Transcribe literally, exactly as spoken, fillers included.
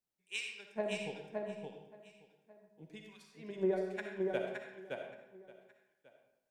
in the temple, temple, and people are seemingly okay with that.